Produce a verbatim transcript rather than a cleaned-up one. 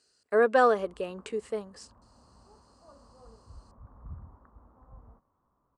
Arabella had gained two things.